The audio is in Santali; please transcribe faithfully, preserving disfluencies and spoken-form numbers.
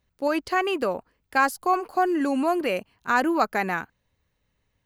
ᱯᱳᱭᱴᱷᱟᱱᱤ ᱫᱚ ᱠᱟᱥᱠᱚᱢ ᱠᱷᱚᱱ ᱞᱩᱢᱟᱹᱝ ᱨᱮ ᱟᱹᱨᱩ ᱟᱠᱟᱱᱟ ᱾